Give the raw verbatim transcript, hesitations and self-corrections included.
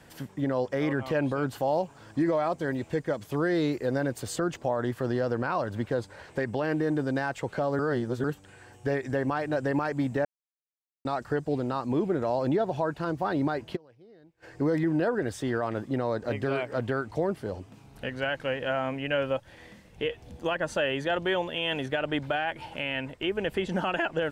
you know, eight or ten birds fall, you go out there and you pick up three, and then it's a search party for the other mallards because they blend into the natural color of the earth. They, they might not, they might be dead, not crippled and not moving at all, and you have a hard time finding. You might kill a hen where you're never going to see her on a, you know, a, a exactly. dirt, a dirt cornfield. Exactly. Um, you know, the, it, like I say, he's got to be on the end, he's got to be back, and even if he's not out there